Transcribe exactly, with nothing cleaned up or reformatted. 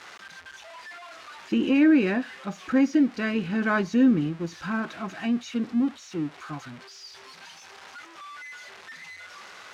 The area of present-day Hiraizumi was part of ancient Mutsu Province.